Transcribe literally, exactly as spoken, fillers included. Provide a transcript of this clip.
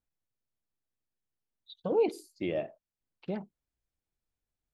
Suecia. ¿Qué?